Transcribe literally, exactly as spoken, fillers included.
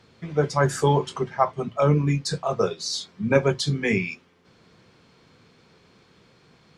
That I thought could happen only to others, never to me.